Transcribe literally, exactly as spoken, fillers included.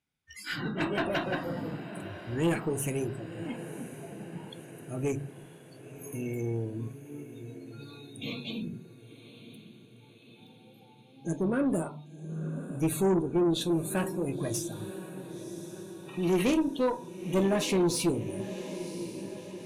Menos que un serinco. Ok. Eh, la domanda di fondo che mi sono fatto è questa: l'evento dell'ascensione